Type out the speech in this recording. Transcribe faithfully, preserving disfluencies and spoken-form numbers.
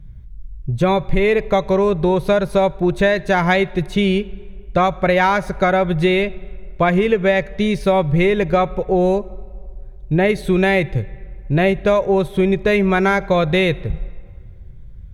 जँ फेर ककरो दोसरसँ पूछय चाहैत छी तऽ प्रयास करब जे पहिल व्यक्तिसँ भेल गप ओ नहि सुनथि, नहि तऽ ओ सुनितहि मना कऽ देत।